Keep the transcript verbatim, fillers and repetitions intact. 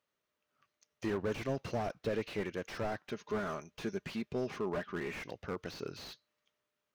The original plot dedicated a tract of ground to the people for recreational purposes.